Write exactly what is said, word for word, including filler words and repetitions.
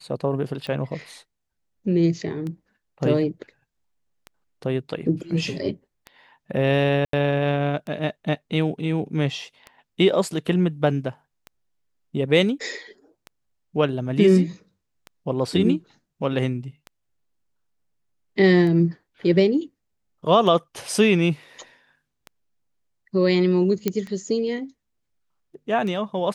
بس يعتبر بيقفل الشاحن وخلاص. ماشي يا عم. طيب طيب طيب طيب اديني ماشي. سؤال. آه... آه... آه... آه... ايو ايو ماشي. ايه اصل كلمة باندا؟ ياباني ولا مم. ماليزي ولا مم. صيني ولا هندي؟ أم. ياباني. غلط، صيني. هو يعني موجود كتير في الصين يعني؟ يعني اه هو